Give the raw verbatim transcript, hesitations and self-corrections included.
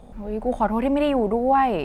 เฮ้ยกูขอโทษที่ไม่ได้อยู่ด้วย